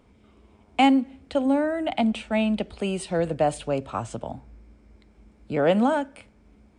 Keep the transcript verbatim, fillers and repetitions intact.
and to learn and train to please her the best way possible. You're in luck.